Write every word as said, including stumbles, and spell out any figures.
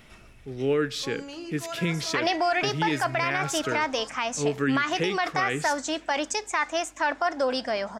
lordship, his kingship, that he is master over you. Hey, Christ.